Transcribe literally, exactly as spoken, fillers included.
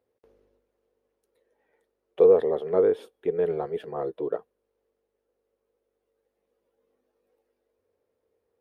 Todas las naves tienen la misma altura.